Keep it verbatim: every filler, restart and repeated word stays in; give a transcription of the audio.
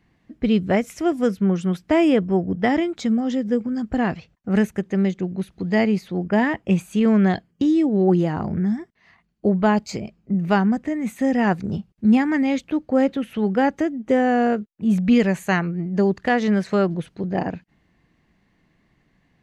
приветства възможността и е благодарен, че може да го направи. Връзката между господар и слуга е силна и лоялна, обаче двамата не са равни. Няма нещо, което слугата да избира сам, да откаже на своя господар.